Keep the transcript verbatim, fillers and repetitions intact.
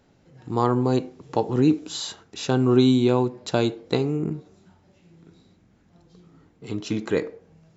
Marmite Pork Ribs Shan Rui Yao Cai Tang and Chilli Crab